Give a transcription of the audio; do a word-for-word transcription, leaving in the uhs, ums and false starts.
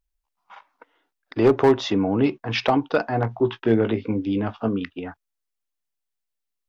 Leopold Simony entstammte einer gutbürgerlichen Wiener Familie.